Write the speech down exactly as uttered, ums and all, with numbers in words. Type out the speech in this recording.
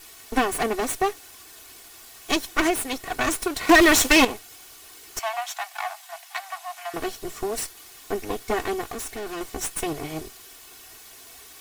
Was, eine Wespe? Ich weiß nicht, aber es tut höllisch weh. Taylor stand auf mit angehobenem rechten Fuß und legte eine oscarreife Szene hin.